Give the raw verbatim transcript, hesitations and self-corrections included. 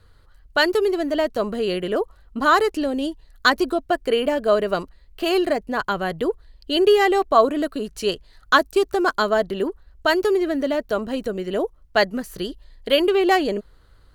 పంతొమ్మిది వందల తొంభై ఏడులో భారత్ లోనే అతి గొప్ప క్రీడా గౌరవం ఖేల్ రత్న అవార్డు, ఇండియాలో పౌరులకు ఇచ్చే అత్యుత్తమ అవార్డులు పంతొమ్మిది వందల తొంభై తొమ్మిదిలో పద్మశ్రీ, రెండువేల ఎనిమిదిలో